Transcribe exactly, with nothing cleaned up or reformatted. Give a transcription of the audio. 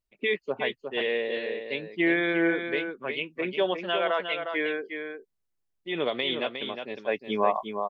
研究室入って、研究、勉、まあ、勉強もしながら研究っていうのがメインになってますね、最近は。